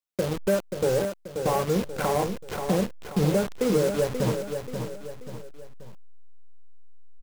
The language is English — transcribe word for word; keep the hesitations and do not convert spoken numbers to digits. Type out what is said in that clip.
farming, crop, and industrial reactions.